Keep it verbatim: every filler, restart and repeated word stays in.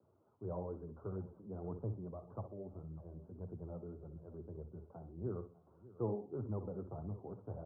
We always encourage, you know, we're thinking about couples and, and significant others and everything at this time of year. So there's no better time, of course, to have